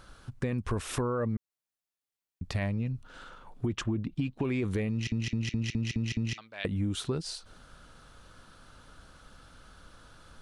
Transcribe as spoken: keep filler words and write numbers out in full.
then prefer a D'Artagnan, which would equally avenge combat useless?